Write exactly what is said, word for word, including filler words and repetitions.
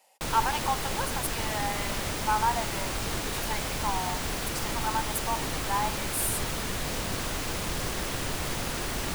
En fait, contre moi, c'est parce que euh, pendant le Jeux olympiques, on ne faisait pas vraiment de sport de détail.